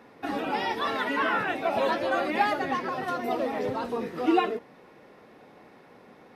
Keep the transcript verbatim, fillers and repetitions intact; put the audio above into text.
Gila.